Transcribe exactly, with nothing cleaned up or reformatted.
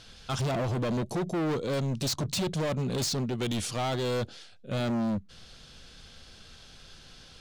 ach ja, auch über Moukoko ähm, diskutiert worden ist und über die Frage, ähm,